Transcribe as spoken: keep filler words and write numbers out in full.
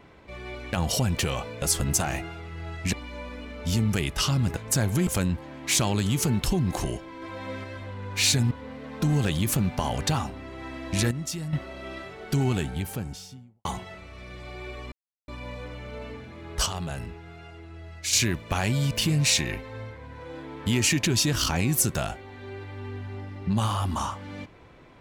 让患者的存在，因为他们的在微分少了一份痛苦，生多了一份保障，人间多了一份希望。他们是白衣天使，也是这些孩子的妈妈。